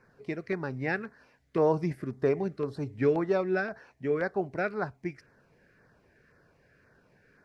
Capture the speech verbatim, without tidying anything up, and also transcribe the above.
quiero que mañana todos disfrutemos, entonces yo voy a hablar, yo voy a comprar las pizzas